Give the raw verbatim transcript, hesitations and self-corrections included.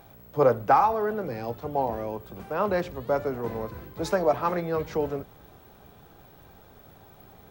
Put a dollar in the mail tomorrow to the Foundation for Beth Israel North. Just think about how many young children